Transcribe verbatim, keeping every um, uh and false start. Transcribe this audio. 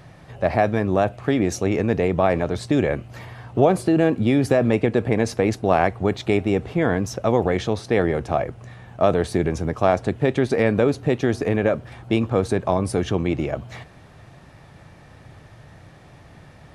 that had been left previously in the day by another student. One student used that makeup to paint his face black, which gave the appearance of a racial stereotype. Other students in the class took pictures, and those pictures ended up being posted on social media.